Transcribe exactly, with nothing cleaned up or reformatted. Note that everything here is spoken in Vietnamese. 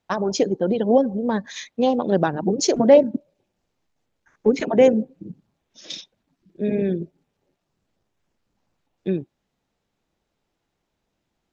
ba bốn triệu thì tớ đi được luôn, nhưng mà nghe mọi người bảo là bốn triệu một đêm. bốn triệu một đêm. Ừm. Ừm.